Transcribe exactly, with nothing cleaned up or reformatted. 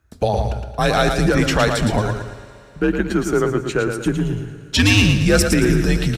Bombed. I, I think yeah, they tried too hard. Bacon just said on the chest, Janine. Janine! Yes, Bacon, thank you.